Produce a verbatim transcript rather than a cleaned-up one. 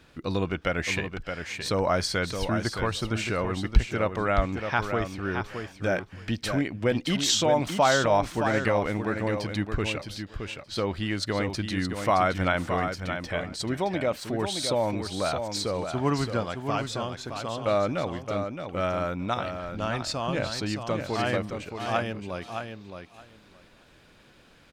a little bit better shape. A little bit better shape. So I said so through I the course of the show, and we picked it up around halfway through, halfway through that between that when between, each song when fired each song off, we're going to go and we're going to do push-ups. So he is going to do five, and I'm going to do ten. So we've only got four songs left. So so what have we done? Like five songs, six songs? Uh, no, we've done uh, nine. Nine songs. Yeah. So you've done forty-five push-ups. I am like I am like.